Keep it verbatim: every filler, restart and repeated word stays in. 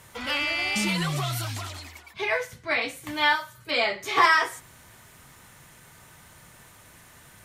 Hairspray smells fantastic.